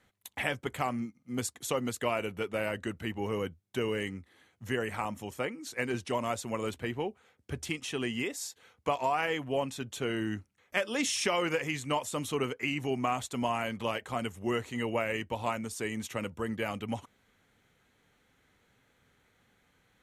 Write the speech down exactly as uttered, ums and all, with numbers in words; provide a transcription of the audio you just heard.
have become mis- so misguided that they are good people who are doing very harmful things. And is John Ison one of those people? Potentially, yes. But I wanted to at least show that he's not some sort of evil mastermind, like kind of working away behind the scenes trying to bring down democracy.